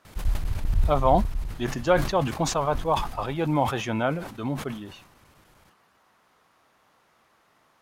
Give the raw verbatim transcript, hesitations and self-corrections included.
Avant, il était directeur du conservatoire à rayonnement régional de Montpellier.